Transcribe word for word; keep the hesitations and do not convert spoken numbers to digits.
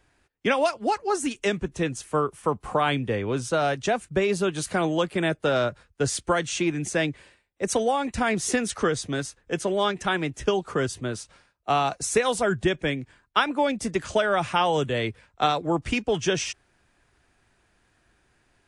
You know what? What was the impotence for, for Prime Day? Was uh, Jeff Bezos just kind of looking at the, the spreadsheet and saying, it's a long time since Christmas. It's a long time until Christmas. Uh, sales are dipping. I'm going to declare a holiday uh, where people just... Sh-